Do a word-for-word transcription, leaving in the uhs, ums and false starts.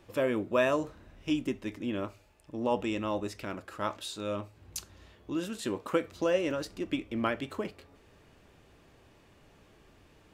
very well. He did the, you know, lobby and all this kind of crap, so we'll just do a quick play, you know, it's, it'll be, it might be quick.